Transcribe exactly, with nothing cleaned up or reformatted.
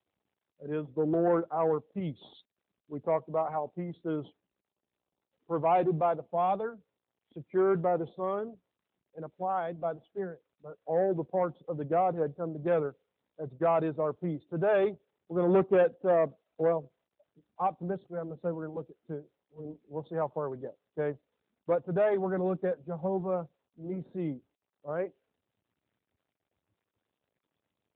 That is the Lord our peace. We talked about how peace is provided by the Father, secured by the Son, and applied by the Spirit. But all the parts of the Godhead come together as God is our peace. Today, we're going to look at, uh, well, optimistically, I'm going to say we're going to look at two. We'll see how far we get, okay? But today, we're going to look at Jehovah Nissi, all right?